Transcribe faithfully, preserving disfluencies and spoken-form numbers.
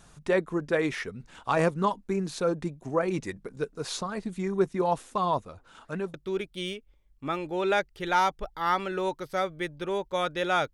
degradation. I have not been so degraded, but that the sight of you with your father and of तुर्की मंगोलक खिलाफ आम लोकसभ विद्रोह कऽ देलक।